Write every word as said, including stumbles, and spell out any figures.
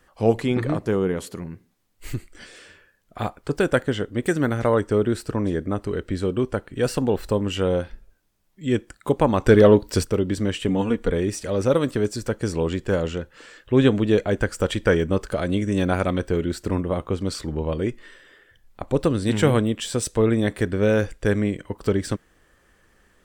Hawking mm-hmm. a teória strún. A toto je také, že my keď sme nahrávali teóriu strún jedna, tú epizódu, tak ja som bol v tom, že je kopa materiálu, cez ktorý by sme ešte mohli prejsť, ale zároveň tie veci sú také zložité a že ľuďom bude aj tak stačiť tá jednotka a nikdy nenahráme teóriu strún dva, ako sme sľubovali. A potom z ničoho mm. nič sa spojili nejaké dve témy, o ktorých som